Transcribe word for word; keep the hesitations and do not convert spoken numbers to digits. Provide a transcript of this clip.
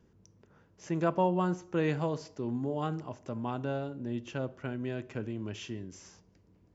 Singapore once played host to one of the Mother Nature premier killing machines